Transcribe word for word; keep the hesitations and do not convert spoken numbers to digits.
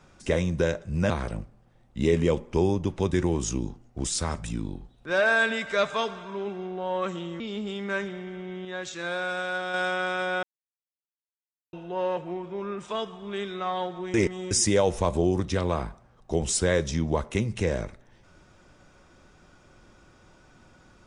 que ainda não param. E Ele é o Todo-Poderoso, o Sábio. Esse é o favor de Alá, concede-o a quem quer.